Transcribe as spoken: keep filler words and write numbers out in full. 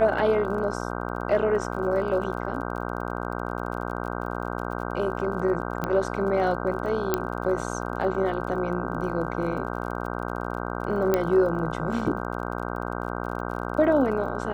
hay algunos errores como de lógica eh, que de, de los que me he dado cuenta, y pues al final también digo que no me ayudó mucho. Pero bueno, o sea,